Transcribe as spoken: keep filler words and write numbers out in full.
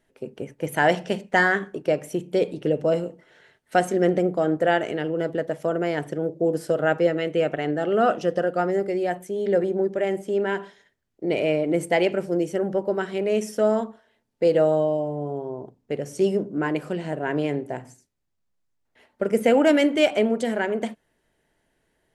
que, que, que sabes que está y que existe y que lo podés fácilmente encontrar en alguna plataforma y hacer un curso rápidamente y aprenderlo, yo te recomiendo que digas, sí, lo vi muy por encima, eh, necesitaría profundizar un poco más en eso, pero, pero sí manejo las herramientas. Porque seguramente hay muchas herramientas